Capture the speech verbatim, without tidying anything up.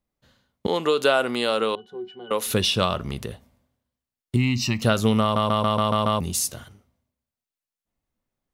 اون رو در میاره و تکمه رو فشار میده. هیچ یک از اونا نیستن.